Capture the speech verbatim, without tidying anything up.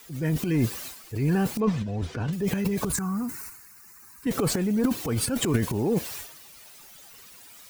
ब्याङ्कले ऋणात्मक मौद्दान देखाइरहेको छ। के कसैले मेरो पैसा चोरेको हो?